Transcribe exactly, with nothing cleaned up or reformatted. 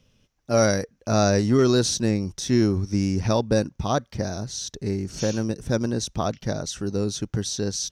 All right. Uh, you are listening to the Hellbent Podcast, a femi- feminist podcast for those who persist